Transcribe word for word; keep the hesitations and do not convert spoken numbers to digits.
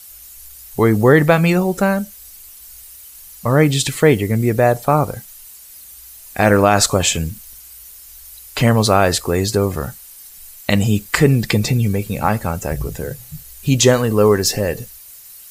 Were you worried about me the whole time? Or are you just afraid you're going to be a bad father? At her last question, Caramel's eyes glazed over, and he couldn't continue making eye contact with her. He gently lowered his head,